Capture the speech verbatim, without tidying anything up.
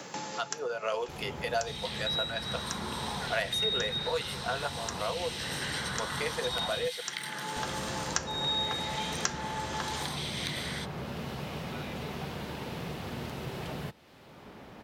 amigo de Raúl que era de confianza nuestra, para decirle, oye, habla con Raúl, ¿por qué se desaparece?